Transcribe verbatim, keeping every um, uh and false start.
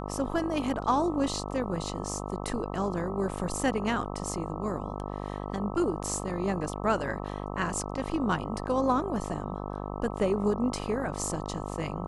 So when they had all wished their wishes, the two elder were for setting out to see the world, and Boots, their youngest brother, asked if he mightn't go along with them, but they wouldn't hear of such a thing.